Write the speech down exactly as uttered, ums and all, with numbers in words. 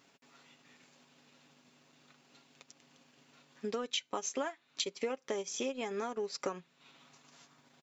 дочь посла четвертая серия на русском